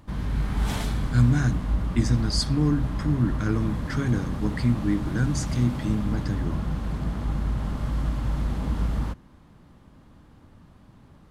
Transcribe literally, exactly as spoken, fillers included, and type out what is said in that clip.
A man is on a small pull-along trailer working with landscaping material.